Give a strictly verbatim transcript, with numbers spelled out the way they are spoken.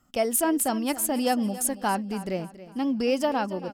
ಕೆಲ್ಸನ್ ಸಮಯಕ್ ಸರ್ಯಾಗ್ ಮುಗ್ಸಕ್ ಆಗ್ದಿದ್ರೆ ನಂಗ್ ಬೇಜಾರಾಗೋಗತ್ತೆ.